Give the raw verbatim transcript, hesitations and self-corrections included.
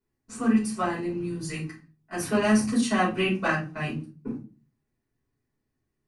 for its violin music, as well as the chabrette bagpipe.